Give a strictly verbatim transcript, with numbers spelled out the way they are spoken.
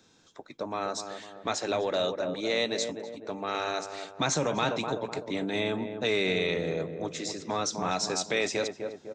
un poquito más, más elaborado también, es un poquito más, más aromático porque tiene eh, muchísimas más especias.